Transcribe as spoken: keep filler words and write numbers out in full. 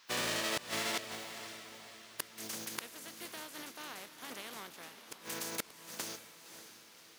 It was a two thousand five Hyundai Elantra.